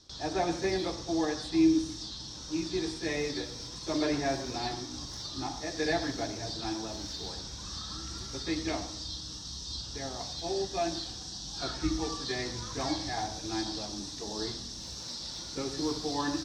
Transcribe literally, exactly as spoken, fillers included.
As I was saying before, it seems easy to say that somebody has a nine, not, that everybody has a nine eleven story, but they don't. There are a whole bunch of people today who don't have a nine eleven story. Those who were born